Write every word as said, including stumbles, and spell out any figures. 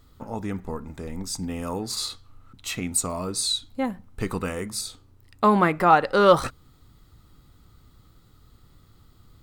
all the important things. Nails, chainsaws, yeah, pickled eggs. Oh my god, ugh.